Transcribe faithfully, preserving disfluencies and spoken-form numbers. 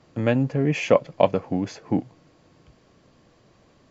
A mandatory shot of the Who's Who.